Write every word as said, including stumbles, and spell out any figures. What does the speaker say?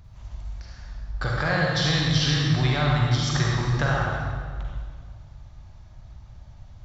Какая Джин Джин Буян индийская хуета?